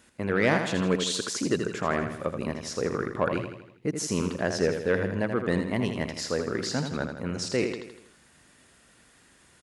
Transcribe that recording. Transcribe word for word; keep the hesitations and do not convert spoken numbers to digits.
In the reaction which succeeded the triumph of the anti-slavery party, it seemed as if there had never been any anti-slavery sentiment in the state.